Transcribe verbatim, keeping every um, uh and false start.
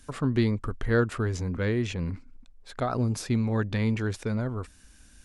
Far from being prepared for his invasion, Scotland seemed more dangerous than ever.